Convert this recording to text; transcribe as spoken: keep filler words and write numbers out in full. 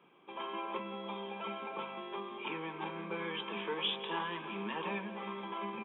He remembers the first time he met her.